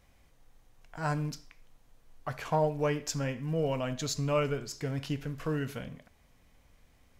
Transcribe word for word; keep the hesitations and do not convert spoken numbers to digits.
And I can't wait to make more, and I just know that it's going to keep improving.